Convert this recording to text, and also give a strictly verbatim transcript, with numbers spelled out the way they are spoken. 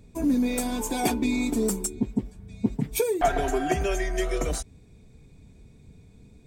I don't believe none of these niggas.